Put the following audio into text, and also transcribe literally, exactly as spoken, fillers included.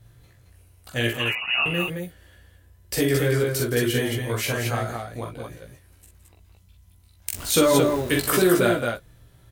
And if you me, me, take a visit to Beijing or Shanghai one day. So, so it's clear that, that